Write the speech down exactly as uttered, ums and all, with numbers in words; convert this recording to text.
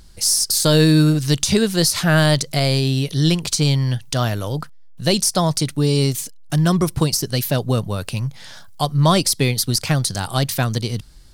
So the two of us had a LinkedIn dialogue. They'd started with a number of points that they felt weren't working. Uh, my experience was counter that. I'd found that it had